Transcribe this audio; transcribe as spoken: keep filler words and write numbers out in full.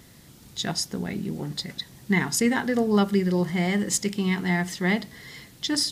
just the way you want it. Now, see that little lovely little hair that's sticking out there of thread? Just